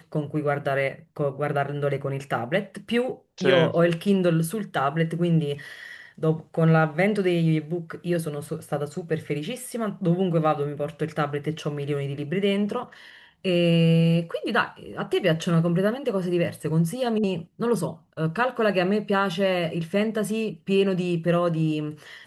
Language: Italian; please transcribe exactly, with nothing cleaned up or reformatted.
con cui guardare, co- guardandole con il tablet, più Sì, io ho il Kindle sul tablet, quindi dop- con l'avvento degli ebook io sono su- stata super felicissima, dovunque vado mi porto il tablet e ho milioni di libri dentro. E quindi dai, a te piacciono completamente cose diverse, consigliami, non lo so, eh, calcola che a me piace il fantasy pieno di, però di